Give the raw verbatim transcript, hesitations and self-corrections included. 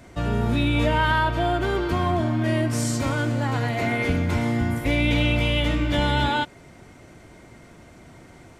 We are but a moment's sunlight.